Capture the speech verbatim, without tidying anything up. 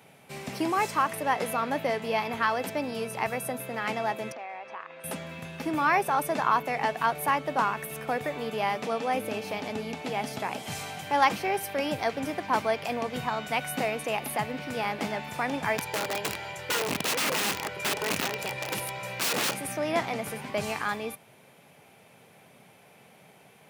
Kumar talks about Islamophobia and how it's been used ever since the nine eleven terror attacks. Kumar is also the author of Outside the Box, Corporate Media, Globalization, and the U P S Strike. Her lecture is free and open to the public and will be held next Thursday at seven p m in the Performing Arts Building at the Bakersfield campus. This is Toledo, and this has been your On News.